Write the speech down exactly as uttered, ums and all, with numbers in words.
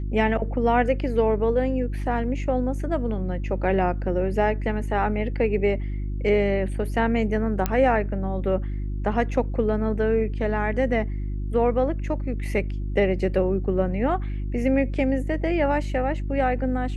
Yani okullardaki zorbalığın yükselmiş olması da bununla çok alakalı. Özellikle mesela Amerika gibi e, sosyal medyanın daha yaygın olduğu, daha çok kullanıldığı ülkelerde de zorbalık çok yüksek derecede uygulanıyor. Bizim ülkemizde de yavaş yavaş bu yaygınlaşmaya